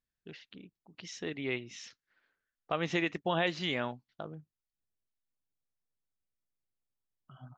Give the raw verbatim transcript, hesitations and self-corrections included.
Acho que o que seria isso? Pra mim seria tipo uma região, sabe?